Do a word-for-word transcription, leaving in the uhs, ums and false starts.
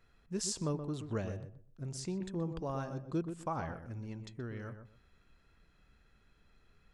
This smoke was red and seemed to imply a good fire in the interior.